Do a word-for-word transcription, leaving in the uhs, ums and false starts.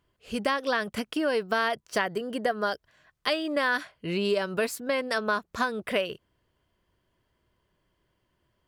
ꯍꯤꯗꯥꯛ ꯂꯥꯡꯊꯛꯀꯤ ꯑꯣꯏꯕ ꯆꯥꯗꯤꯡꯒꯤꯗꯃꯛ ꯑꯩꯅ ꯔꯤꯏꯝꯕꯔꯁꯃꯦꯟꯠ ꯑꯃ ꯐꯪꯈ꯭ꯔꯦ꯫